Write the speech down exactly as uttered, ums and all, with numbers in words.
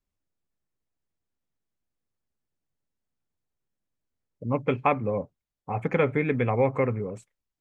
نط الحبل اه. على فكرة في اللي بيلعبوها كارديو أصلا.